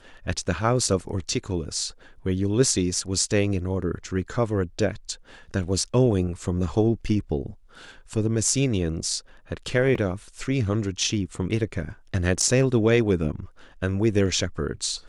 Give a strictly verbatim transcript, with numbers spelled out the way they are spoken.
at the house of Orticulus, where Ulysses was staying in order to recover a debt that was owing from the whole people. For the Messenians had carried off three hundred sheep from Ithaca, and had sailed away with them, and with their shepherds.